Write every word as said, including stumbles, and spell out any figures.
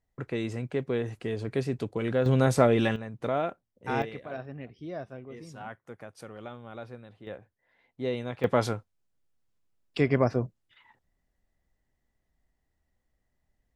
porque dicen que pues que eso que si tú cuelgas una sábila en la entrada, Ah, que eh, para a- las energías, algo así, ¿no? exacto, que absorbe las malas energías. Y ahí no, ¿qué pasó? ¿Qué, qué pasó?